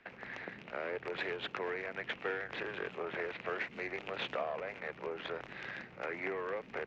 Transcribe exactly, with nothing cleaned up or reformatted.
Uh, it was his Korean experiences. It was his first meeting with Stalin. It was uh, uh, Europe. It